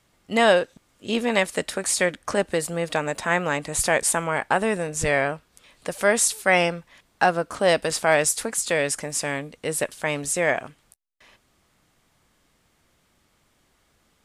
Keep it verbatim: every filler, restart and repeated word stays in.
Note, even if the Twixtor clip is moved on the timeline to start somewhere other than zero, the first frame of a clip as far as Twixtor is concerned is at frame zero.